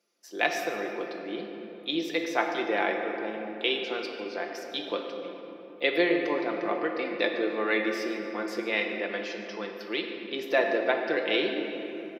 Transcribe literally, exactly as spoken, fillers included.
is less than or equal to B is exactly the hyperplane A transpose X equal to B. A very important property that we've already seen once again in dimension two and three is that the vector A